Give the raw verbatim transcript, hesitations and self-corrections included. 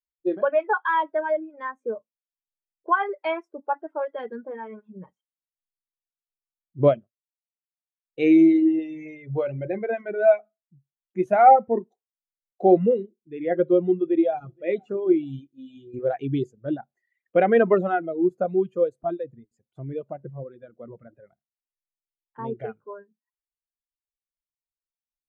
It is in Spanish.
Dime. Volviendo al tema del gimnasio, ¿cuál es tu parte favorita de tu entrenar en el gimnasio? Bueno, eh, bueno, en verdad, en verdad, en verdad, quizá por común, diría que todo el mundo diría pecho y, y, y bíceps, ¿verdad? Pero a mí en lo personal me gusta mucho espalda y tríceps. Son mis dos partes favoritas del cuerpo para entrenar. Ay, qué cool.